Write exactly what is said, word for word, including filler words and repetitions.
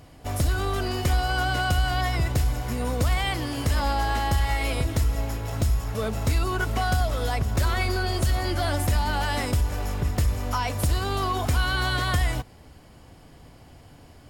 Tonight, you and I, we're beautiful like diamonds in the sky. Eye to eye.